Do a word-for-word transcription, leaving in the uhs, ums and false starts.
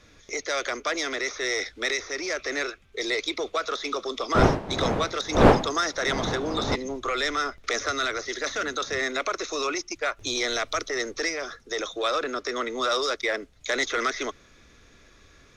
Esta campaña merece, merecería tener el equipo cuatro o cinco puntos más, y con cuatro o cinco puntos más estaríamos segundos sin ningún problema pensando en la clasificación. Entonces, en la parte futbolística y en la parte de entrega de los jugadores no tengo ninguna duda que han, que han hecho el máximo.